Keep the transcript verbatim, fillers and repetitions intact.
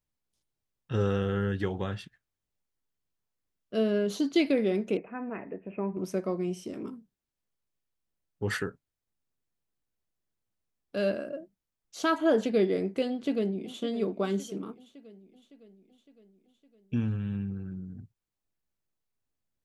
呃，有关系。呃，是这个人给他买的这双红色高跟鞋吗？不是。呃，杀他的这个人跟这个女生有关系吗？嗯，